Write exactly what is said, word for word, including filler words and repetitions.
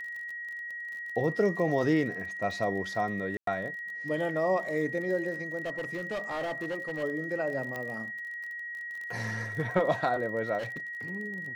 Otro comodín. Estás abusando ya, ¿eh? Bueno, no, he tenido el del cincuenta por ciento, ahora pido el comodín de la llamada. Vale, pues a ver.